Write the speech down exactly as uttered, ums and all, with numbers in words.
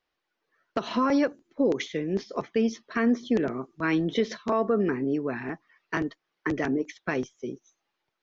The higher portions of this peninsula ranges harbour many rare and endemic species.